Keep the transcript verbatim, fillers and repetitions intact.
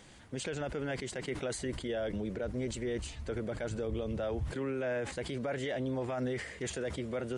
Myślę, że na pewno jakieś takie klasyki jak Mój brat niedźwiedź, to chyba każdy oglądał. Król Lew, takich bardziej animowanych, jeszcze takich bardzo